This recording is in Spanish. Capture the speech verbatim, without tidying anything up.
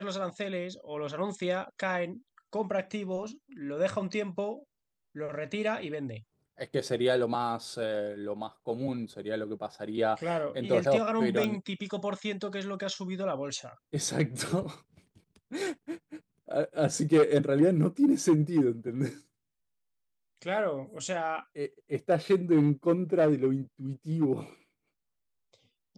los aranceles o los anuncia, caen, compra activos, lo deja un tiempo, lo retira y vende. Es que sería lo más, eh, lo más común, sería lo que pasaría. Claro, en y todos el tío lados, gana un pero... veinte y pico por ciento, que es lo que ha subido la bolsa. Exacto. Así que en realidad no tiene sentido, ¿entendés? Claro, o sea... Eh, está yendo en contra de lo intuitivo.